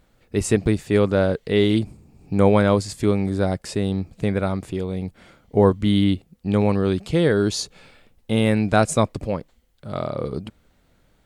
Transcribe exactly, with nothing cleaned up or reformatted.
They simply feel that A, no one else is feeling the exact same thing that I'm feeling, or B, no one really cares, and that's not the point. Uh,